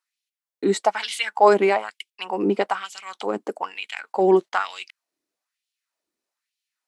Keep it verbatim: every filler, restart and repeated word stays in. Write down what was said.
ystävällisiä koiria ja niin kuin mikä tahansa rotu, että kun niitä kouluttaa oikein.